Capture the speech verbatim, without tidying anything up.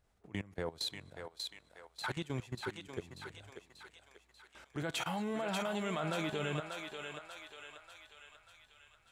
우리는 배웠습니다. 자기 중심, 자기 중심, 자기 중심, 자기 중심. 우리가 정말 하나님을 만나기 전에는